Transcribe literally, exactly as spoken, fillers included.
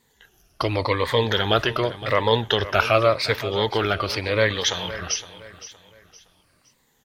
Como colofón dramático, Ramón Tortajada se fugó con la cocinera y los ahorros.